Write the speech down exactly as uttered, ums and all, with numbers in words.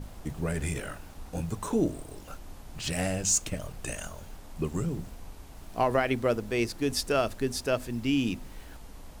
right here on the Cool Jazz Countdown. LaRue. Alrighty, Brother Bass. Good stuff. Good stuff indeed.